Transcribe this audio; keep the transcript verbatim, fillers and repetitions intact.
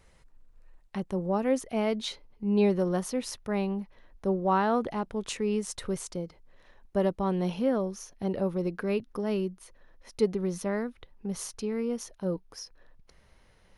At the water's edge, near the lesser spring, the wild apple trees twisted, but upon the hills and over the great glades stood the reserved, mysterious oaks.